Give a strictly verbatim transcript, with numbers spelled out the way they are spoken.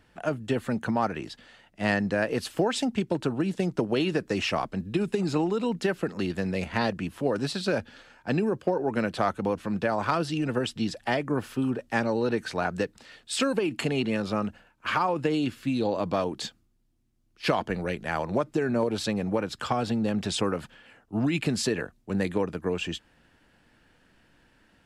of different commodities. And uh, it's forcing people to rethink the way that they shop and do things a little differently than they had before. This is a, a new report we're going to talk about from Dalhousie University's Agri-Food Analytics Lab that surveyed Canadians on how they feel about shopping right now and what they're noticing and what it's causing them to sort of reconsider when they go to the grocery store.